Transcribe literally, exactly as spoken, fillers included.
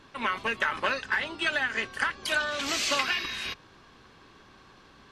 Mumble Dumble, ein gelehrer Traktor mit Forens.